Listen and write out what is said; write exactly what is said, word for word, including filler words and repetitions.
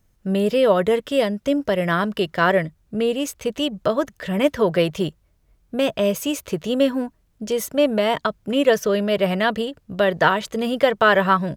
मेरे ऑर्डर के अंतिम परिणाम के कारण मेरी स्थिति बहुत घृणित हो गई थी। मैं ऐसी स्थिति में हूँ जिसमें मैं अपनी रसोई में रहना भी बर्दाश्त नहीं कर पा रहा हूँ।